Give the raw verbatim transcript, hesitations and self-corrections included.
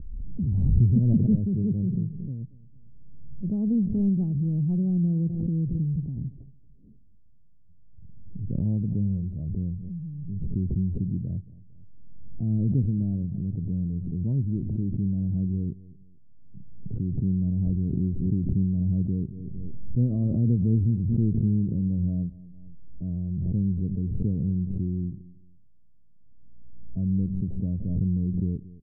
With all these brands out here, how do I know which creatine to buy? With all the brands out there, mm-hmm. which creatine should you buy? Uh, it doesn't matter what the brand is. As long as you get creatine monohydrate, creatine monohydrate is creatine monohydrate. There are other versions of creatine, and they have um, things that they throw into a mix of stuff to make it